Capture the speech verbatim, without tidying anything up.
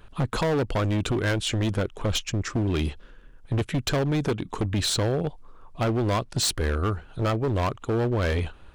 I call upon you to answer me that question truly, and if you tell me that it could be so, I will not despair, and I will not go away.